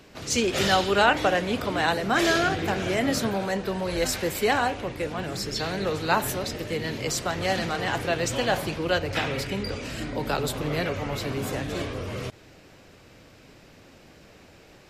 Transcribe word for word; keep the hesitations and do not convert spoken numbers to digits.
Sí, inaugurar para mí como alemana también es un momento muy especial porque, bueno, se saben los lazos que tienen España y Alemania a través de la figura de Carlos quinto o Carlos primero, como se dice aquí.